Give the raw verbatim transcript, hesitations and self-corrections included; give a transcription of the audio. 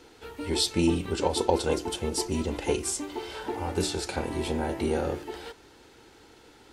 your speed, which also alternates between speed and pace. Uh, this just kind of gives you an idea of